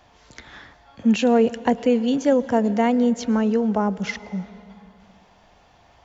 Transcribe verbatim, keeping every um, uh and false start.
джой а ты видел когда нить мою бабушку